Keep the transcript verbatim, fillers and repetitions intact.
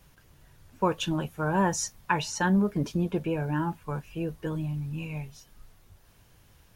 Fortunately for us, our Sun will continue to be around for a few billion years.